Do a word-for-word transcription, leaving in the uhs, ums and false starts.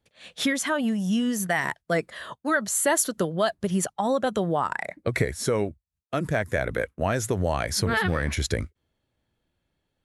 Here's how you use that. Like, we're obsessed with the what, but he's all about the why. Okay, so unpack that a bit. Why is the why so much more interesting?